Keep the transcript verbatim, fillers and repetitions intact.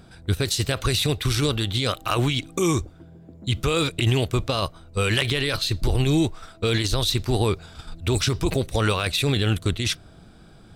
le fait, cette impression toujours de dire « Ah oui, eux, ils peuvent et nous, on peut pas. Euh, la galère, c'est pour nous, euh, l'aisance, c'est pour eux. » Donc je peux comprendre leur réaction, mais d'un autre côté, je